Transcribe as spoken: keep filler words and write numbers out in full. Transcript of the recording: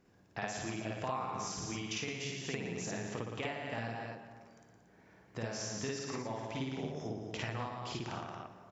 As we advance, we change things and forget that there's this group of people who cannot keep up.